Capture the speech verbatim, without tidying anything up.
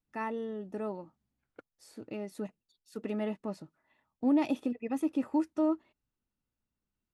Khal Drogo, su, eh, su, es- su primer esposo. Una es que lo que pasa es que justo